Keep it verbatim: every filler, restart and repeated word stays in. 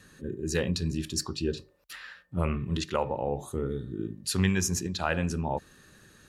sehr intensiv diskutiert. Und ich glaube auch, zumindest in Teilen sind wir auf